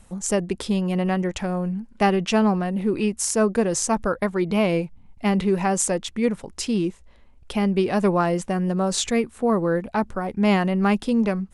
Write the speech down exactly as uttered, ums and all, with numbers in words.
said the king in an undertone, that a gentleman who eats so good a supper every day, and who has such beautiful teeth, can be otherwise than the most straightforward, upright man in my kingdom.